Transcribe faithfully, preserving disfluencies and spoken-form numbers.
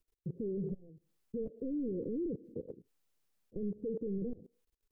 who have their own industry and taking it up.